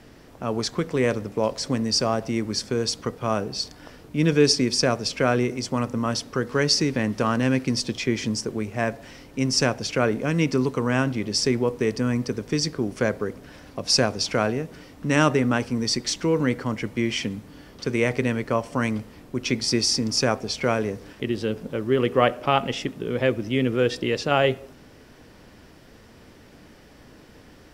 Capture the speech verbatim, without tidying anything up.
uh, was quickly out of the blocks when this idea was first proposed. University of South Australia is one of the most progressive and dynamic institutions that we have in South Australia. You only need to look around you to see what they're doing to the physical fabric of South Australia. Now they're making this extraordinary contribution to the academic offering which exists in South Australia. It is a, a really great partnership that we have with University S A.